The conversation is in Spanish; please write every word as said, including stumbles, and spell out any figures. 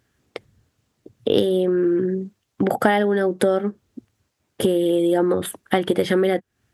Em, buscar algún autor que, digamos, al que te llame la